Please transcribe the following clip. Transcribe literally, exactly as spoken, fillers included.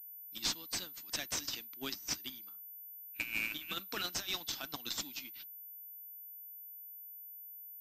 你说政府在之前不会死力吗？你们不能再用传统的数据。